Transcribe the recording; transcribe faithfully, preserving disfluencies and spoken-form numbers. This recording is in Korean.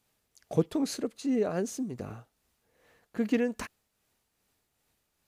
고통스럽지 않습니다. 그 길은 다